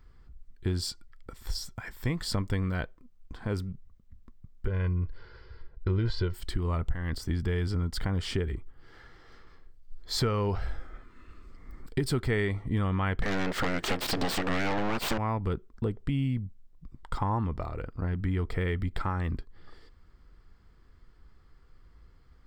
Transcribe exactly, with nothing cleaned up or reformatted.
is, I think, something that has been elusive to a lot of parents these days, and it's kind of shitty. So it's okay, you know, in my opinion, for your kids to disagree every once in a while, but like, be calm about it, right? Be okay, be kind.